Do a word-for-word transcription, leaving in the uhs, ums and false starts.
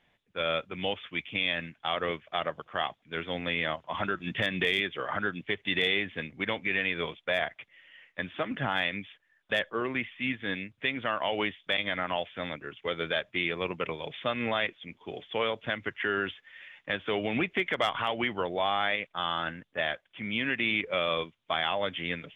the the most we can out of out of a crop. There's only uh, one hundred ten days or one hundred fifty days, and we don't get any of those back. And sometimes that early season, things aren't always banging on all cylinders, whether that be a little bit of low sunlight, some cool soil temperatures. And so when we think about how we rely on that community of biology in the